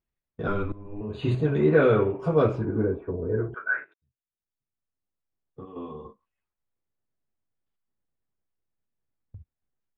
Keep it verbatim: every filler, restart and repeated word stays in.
あの、システムエラーをカバーするぐらいしかもうやることない。うん。